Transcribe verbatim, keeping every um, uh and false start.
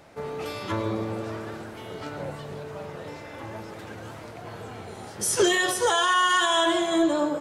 Slips sliding away.